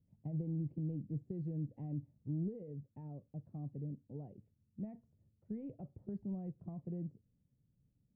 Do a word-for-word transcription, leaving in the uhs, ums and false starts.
and then you can make decisions and live out a confident life. Next, create a personalized confidence